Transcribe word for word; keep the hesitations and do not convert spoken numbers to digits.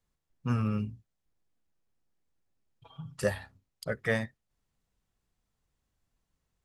Ừ. Chà. Ok.